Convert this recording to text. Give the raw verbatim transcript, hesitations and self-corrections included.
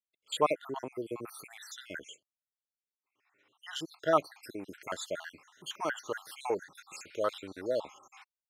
slightly longer than the three stairs. Using the path between the cast iron was quite straightforward and surprisingly well.